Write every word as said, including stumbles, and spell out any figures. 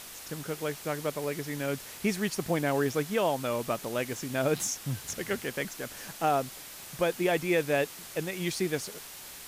Tim Cook likes to talk about the legacy nodes. He's reached the point now where he's like, you all know about the legacy nodes. It's like, okay, thanks, Tim. Um, but the idea that, and that you see this